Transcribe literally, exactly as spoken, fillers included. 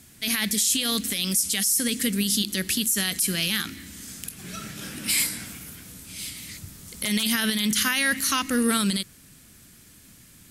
They had to shield things just so they could reheat their pizza at two A M And they have an entire copper room in a